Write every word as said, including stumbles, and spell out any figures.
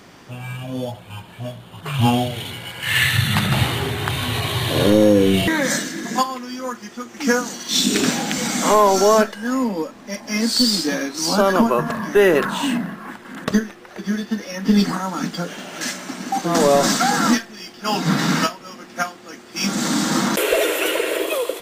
Oh, New York, you took the kill. Oh, what? No, A Anthony did. Son of a bitch. Dude, dude, it's an Anthony Carmine. Took... Oh, well. Anthony killed him.